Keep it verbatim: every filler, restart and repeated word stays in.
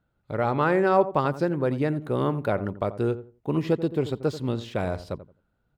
راماین آو پانٛژن ؤرِین کٲم کرنہٕ پتہٕ کنۄہ شیتھ ترٗسَتتھ تھس منٛز شایع سپد۔